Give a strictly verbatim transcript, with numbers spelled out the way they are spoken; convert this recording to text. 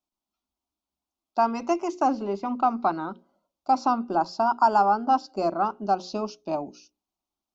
També té aquesta església un campanar que s'emplaça a la banda esquerra dels seus peus.